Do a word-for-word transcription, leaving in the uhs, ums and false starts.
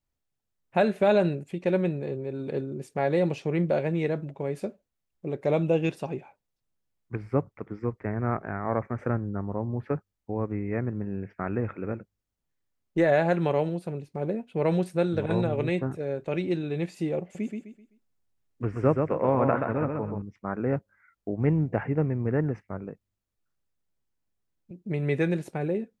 هل فعلا في كلام ان ان ال- الاسماعيليه مشهورين باغاني راب كويسه، ولا الكلام ده غير صحيح؟ بالظبط بالظبط، يعني انا اعرف مثلا مروان موسى، هو بيعمل من الاسماعيليه، خلي بالك. يا هل مروان موسى من الاسماعيليه؟ مش مروان موسى ده اللي غنى مروان اغنيه موسى آه، طريق اللي نفسي اروح فيه؟ بالظبط، اه لا خلي بالك هو من الاسماعيليه، ومن تحديدا من ميدان الاسماعيليه. من ميدان الاسماعيليه؟